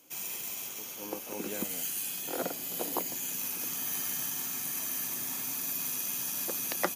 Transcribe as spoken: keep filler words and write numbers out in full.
On entend bien là.